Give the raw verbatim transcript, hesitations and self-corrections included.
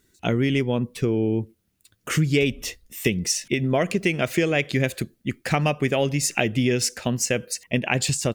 I really want to create things. In marketing, I feel like you have to you come up with all these ideas, concepts, and I just thought,